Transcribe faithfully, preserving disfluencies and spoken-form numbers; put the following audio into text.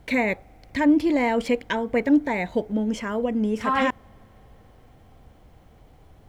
แขกท่านที่แล้วเช็คเอาท์ไปตั้งแต่หกโมงเช้าวันนี้ค่ะ